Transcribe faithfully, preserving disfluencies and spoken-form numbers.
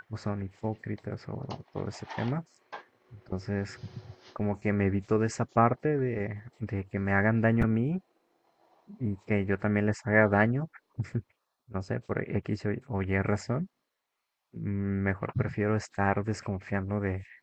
o son hipócritas o todo ese tema. Entonces, como que me evito de esa parte de, de que me hagan daño a mí y que yo también les haga daño, no sé, por X o o Y razón. Mm, Mejor prefiero estar desconfiando de,